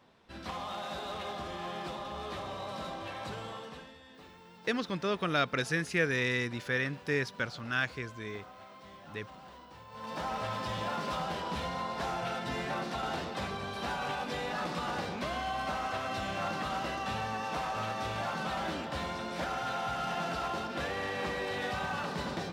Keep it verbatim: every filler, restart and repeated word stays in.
Hemos contado con la presencia de diferentes personajes de, de